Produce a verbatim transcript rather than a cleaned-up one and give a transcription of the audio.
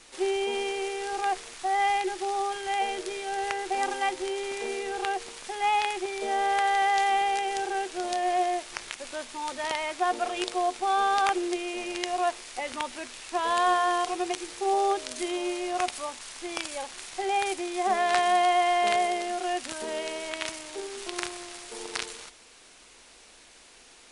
Pure, elle ouvre les yeux vers l'azur, les vierges. Ce sont des abricots pas mûrs, elles ont peu de charme, mais ils sont durs pour cire, les vierges.